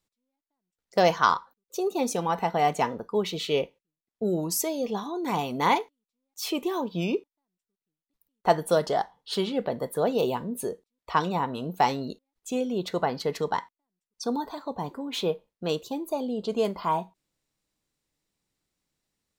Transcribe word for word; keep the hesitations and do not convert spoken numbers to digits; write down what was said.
各位好，今天熊猫太后要讲的故事是五岁老奶奶去钓鱼。它的作者是日本的佐野洋子，唐亚明翻译，接力出版社出版。熊猫太后摆故事每天在荔枝电台